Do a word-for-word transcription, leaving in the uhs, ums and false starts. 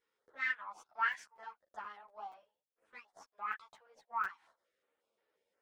Ranulph's glass milk died away. Fritz nodded to his wife.